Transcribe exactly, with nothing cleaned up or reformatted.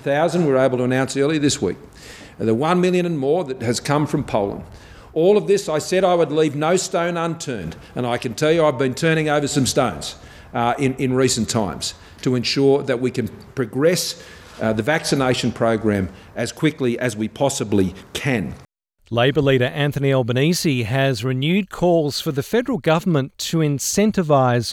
thousand we were able to announce earlier this week. The one million and more that has come from Poland. All of this, I said I would leave no stone unturned, and I can tell you I've been turning over some stones uh, in, in recent times to ensure that we can progress uh, the vaccination program as quickly as we possibly can. Labor leader Anthony Albanese has renewed calls for the federal government to incentivise